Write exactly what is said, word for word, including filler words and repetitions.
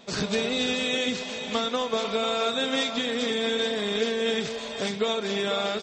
منو بغل میگیری انگاری از